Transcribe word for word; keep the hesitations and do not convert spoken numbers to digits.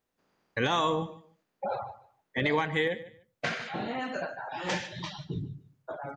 Hello? Anyone here?